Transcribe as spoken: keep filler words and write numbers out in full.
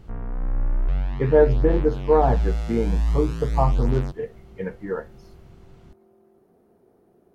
It has been described as being post-apocalyptic in appearance.